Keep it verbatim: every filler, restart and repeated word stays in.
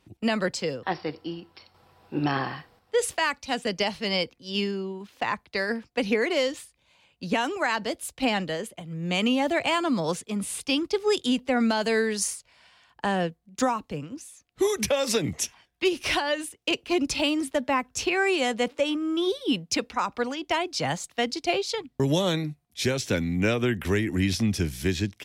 Number two. I said, eat my. This fact has a definite you factor, but here it is. Young rabbits, pandas, and many other animals instinctively eat their mother's uh, droppings. Who doesn't? Because it contains the bacteria that they need to properly digest vegetation. For one, just another great reason to visit